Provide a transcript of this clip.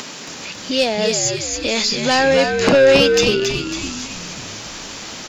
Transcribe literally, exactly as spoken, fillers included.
Yes, it's very pretty.